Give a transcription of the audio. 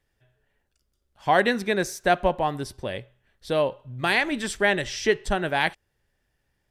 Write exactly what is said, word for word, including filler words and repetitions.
Harden's going to step up on this play. So Miami just ran a shit ton of action.